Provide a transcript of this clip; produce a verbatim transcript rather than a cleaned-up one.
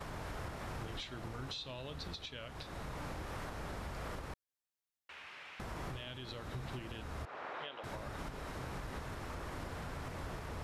Make sure merge solids is checked. And that is our completed handlebar.